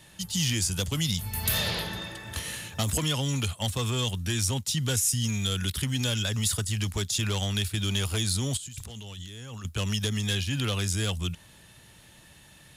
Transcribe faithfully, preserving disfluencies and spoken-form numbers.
mitigé cet après-midi. Un premier round en faveur des anti-bassines. Le tribunal administratif de Poitiers leur a en effet donné raison, suspendant hier le permis d'aménager de la réserve de